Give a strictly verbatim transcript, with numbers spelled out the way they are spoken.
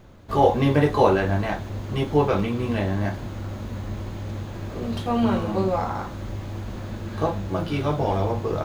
โกรธนี่ไม่ได้โกรธเลยนะเนี่ยนี่พูดแบบนิ่งๆเลยนะเนี่ยก็เหมือนเบื่อก็เมื่อกี้เขาบอกแล้วว่าเบื่อ